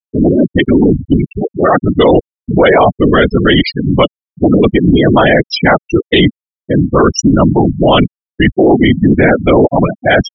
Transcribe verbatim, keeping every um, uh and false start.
take a little detour where I could go way off the reservation, but we're going to look at Nehemiah chapter eight and verse number one. Before we do that, though, I'm going to ask